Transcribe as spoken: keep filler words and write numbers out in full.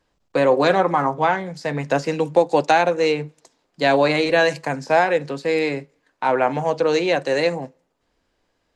Pero bueno, hermano Juan, se me está haciendo un poco tarde, ya voy a ir a descansar, entonces hablamos otro día, te dejo.